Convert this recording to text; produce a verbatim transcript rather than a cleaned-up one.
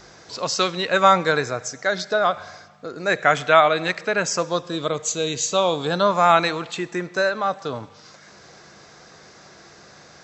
z osobní evangelizace. Každá, ne každá, ale některé soboty v roce jsou věnovány určitým tématům.